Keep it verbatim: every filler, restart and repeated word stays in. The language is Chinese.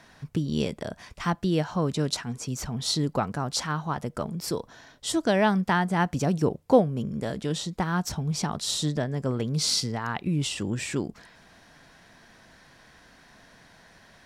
毕业的。他毕业后就长期从事广告插画的工作。说个让大家比较有共鸣的，就是大家从小吃的那个零食啊，玉蜀黍。